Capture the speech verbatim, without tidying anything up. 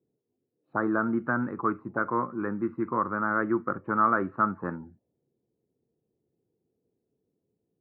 Sail handitan ekoitzitako lehenbiziko ordenagailu pertsonala izan zen.